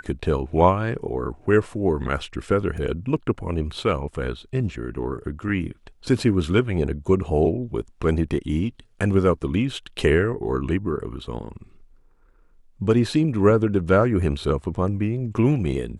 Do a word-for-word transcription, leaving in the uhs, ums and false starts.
could tell why or wherefore Master Featherhead looked upon himself as injured or aggrieved, since he was living in a good hole with plenty to eat, and without the least care or labor of his own. But he seemed rather to value himself upon being gloomy and